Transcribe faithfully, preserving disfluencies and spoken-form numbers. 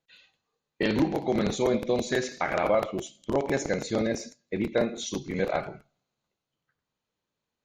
El grupo comenzó entonces a grabar sus propias canciones editan su primer álbum.